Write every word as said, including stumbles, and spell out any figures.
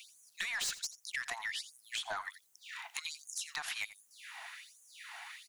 Do your sister than your yourself, and you defeat.